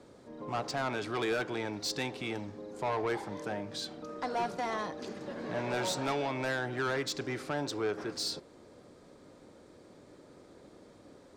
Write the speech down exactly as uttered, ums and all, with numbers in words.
My town is really ugly and stinky and far away from things. I love that. And there's no one there your age to be friends with. It's